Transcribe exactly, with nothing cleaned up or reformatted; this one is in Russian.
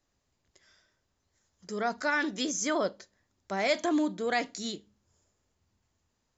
дуракам везет поэтому дураки